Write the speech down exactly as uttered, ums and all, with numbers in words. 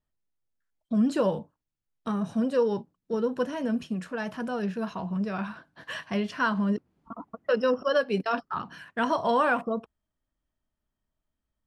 红酒，嗯，红酒我我都不太能品出来它到底是个好红酒啊，还是差红酒。红酒就喝的比较少，然后偶尔和